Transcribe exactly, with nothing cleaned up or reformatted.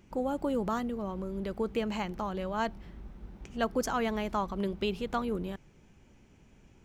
กูว่ากูอยู่บ้านดีกว่ามึงเดี๋ยวกูเตรียมแผนต่อเลยว่าแล้วกูจะเอายังไงต่อกับหนึ่งปีที่ต้องอยู่เนี่ย